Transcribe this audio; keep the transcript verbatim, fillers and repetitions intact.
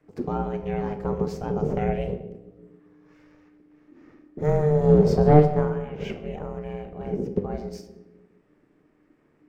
twelve and you're like almost level thirty. Uh, so there's knowledge, we own it with poisons.